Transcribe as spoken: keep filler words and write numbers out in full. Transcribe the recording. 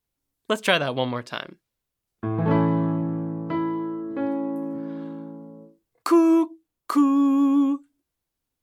Let's try that one more time. Cuckoo.